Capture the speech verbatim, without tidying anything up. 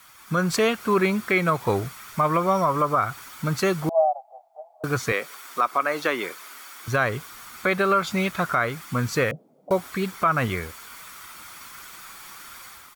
मोनसे टुरिं कैन'खौ माब्लाबा माब्लाबा मोनसे गुवार डेकजों लोगोसे लाफानाय जायो, जाय पेडेलार्सनि थाखाय मोनसे ककपिट बानायो।